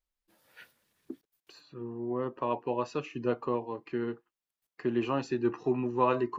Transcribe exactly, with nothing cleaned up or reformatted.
Ouais, par rapport à ça, je suis d'accord euh, que, que les gens essaient de promouvoir l'éco